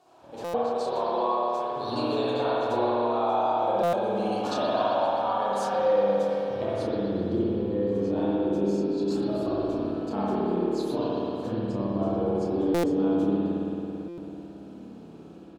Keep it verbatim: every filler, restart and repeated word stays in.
Leave it in the comments below. Uh, definitely be checking out all the comments and answering the videos because I know this is just a fun topic. It's fun for me to talk about it. It's not me.